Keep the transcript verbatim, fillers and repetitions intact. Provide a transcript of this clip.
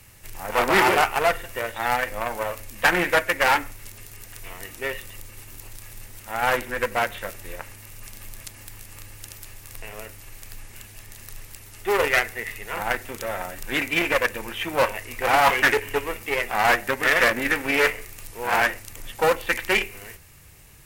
Well, we will... I like it. Aye, oh, well. Danny's got the gun. Aye, he's missed. Aye, he's made a bad shot there. Yeah, well, do it again next, you know? Aye, do it, aye. He'll, he'll get a double sure. Aye, he'll get a double ten. Aye, double ten, either way. Aye, scored sixty.